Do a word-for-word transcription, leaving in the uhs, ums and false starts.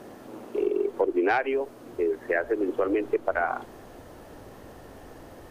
eh, ordinario que se hace mensualmente para